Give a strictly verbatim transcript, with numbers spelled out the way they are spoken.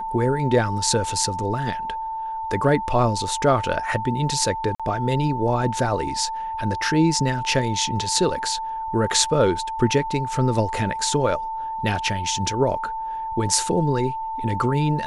wearing down the surface of the land. The great piles of strata had been intersected by many wide valleys, and the trees, now changed into silex, were exposed, projecting from the volcanic soil, now changed into rock, whence formerly, in a green